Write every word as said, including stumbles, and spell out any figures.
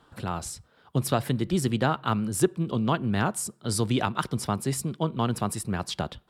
Class. Und zwar findet diese wieder am siebten und neunten März sowie am achtundzwanzigsten und neunundzwanzigsten März statt.